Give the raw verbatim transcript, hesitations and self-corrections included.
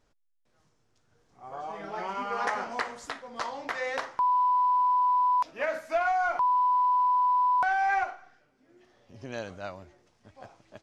First thing I like to do when I come home, sleep on my own bed. Yes, sir! You can edit that one.